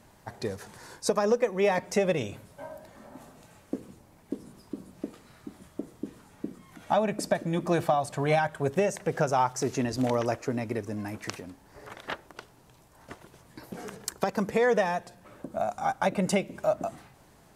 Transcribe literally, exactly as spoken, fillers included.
active. So if I look at reactivity, I would expect nucleophiles to react with this because oxygen is more electronegative than nitrogen. If I compare that, uh, I, I can take a,